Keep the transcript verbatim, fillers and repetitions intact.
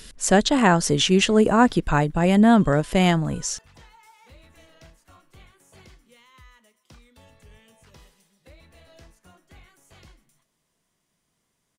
Such a house is usually occupied by a number of families.